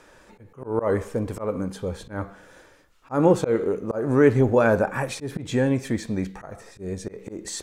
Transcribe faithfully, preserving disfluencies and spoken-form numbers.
growth and development to us. Now, I'm also like really aware that actually as we journey through some of these practices, it, it